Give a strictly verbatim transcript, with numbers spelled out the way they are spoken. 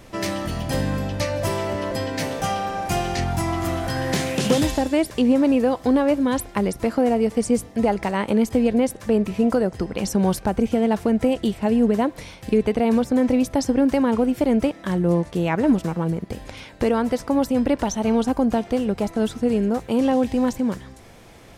Buenas tardes y bienvenido una vez más al Espejo de la Diócesis de Alcalá en este viernes veinticinco de octubre. Somos Patricia de la Fuente y Javi Úbeda y hoy te traemos una entrevista sobre un tema algo diferente a lo que hablamos normalmente. Pero antes, como siempre, pasaremos a contarte lo que ha estado sucediendo en la última semana.